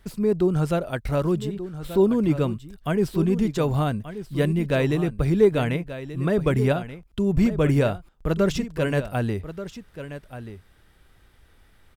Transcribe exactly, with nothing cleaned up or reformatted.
मे दोन हजार अठरा रोजी सोनू निगम आणि सुनिधी चौहान यांनी गायलेले पहिले गाणे मैं बढिया तू भी बढिया प्रदर्शित करण्यात आले.